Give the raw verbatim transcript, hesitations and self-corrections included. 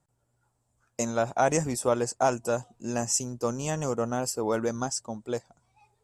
En las áreas visuales altas, la sintonía neuronal se vuelve más compleja.